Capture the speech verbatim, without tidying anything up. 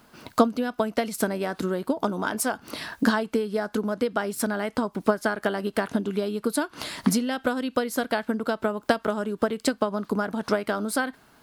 कम्तीमा पैंतालिस जना यात्रु रहेको अनुमान छ। घाइते यात्रुमध्ये बाइस जनालाई थप उपचारका लागि काठमाडौँ ल्याइएको छ। जिल्ला प्रहरी परिसर काठमाडौँका प्रवक्ता प्रहरी उपरीक्षक पवन कुमार भट्टराईका अनुसार